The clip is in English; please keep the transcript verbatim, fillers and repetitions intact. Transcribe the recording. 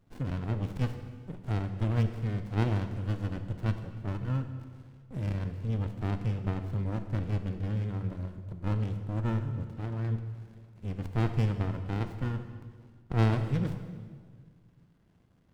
So I was just uh, going to Poland to visit a potential partner, and he was talking about some work that he'd been doing on the, the Burmese border with Thailand. He was talking about a blaster. Uh, he was